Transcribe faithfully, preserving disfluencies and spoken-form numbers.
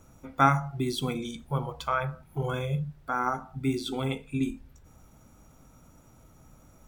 pa bezwen li. One more time. Mwen pa bezwen li.